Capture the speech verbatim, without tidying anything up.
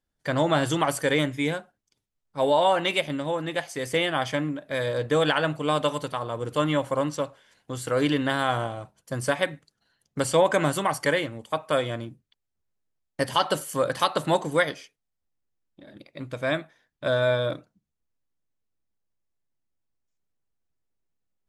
كان هو مهزوم عسكريا فيها. هو اه نجح ان هو نجح سياسيا عشان آه، دول العالم كلها ضغطت على بريطانيا وفرنسا واسرائيل انها تنسحب. بس هو كان مهزوم عسكريا واتحط يعني اتحط في اتحط في موقف وحش. يعني انت فاهم. آه